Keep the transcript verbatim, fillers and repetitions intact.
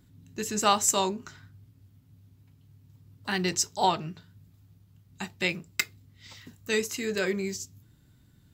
This is our song. And it's on, I think. Those two are the only